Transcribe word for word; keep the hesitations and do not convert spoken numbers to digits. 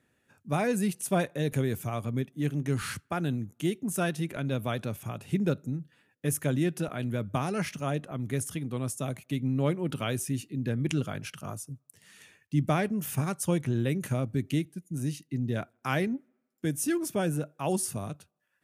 Weil sich zwei L K W-Fahrer mit ihren Gespannen gegenseitig an der Weiterfahrt hinderten, eskalierte ein verbaler Streit am gestrigen Donnerstag gegen neun Uhr dreißig in der Mittelrheinstraße. Die beiden Fahrzeuglenker begegneten sich in der Ein- bzw. Ausfahrt